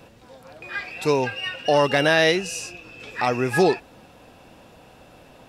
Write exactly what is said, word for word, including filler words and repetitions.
to organize a revolt